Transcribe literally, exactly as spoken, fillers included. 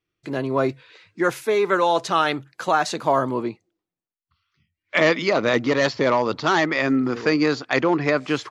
in any way, your favorite all-time classic horror movie? And yeah, I get asked that all the time. And the thing is, I don't have just